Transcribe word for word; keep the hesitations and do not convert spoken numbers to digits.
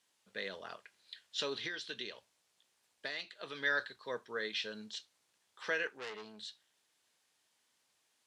bailout. So here's the deal. Bank of America Corporation's credit ratings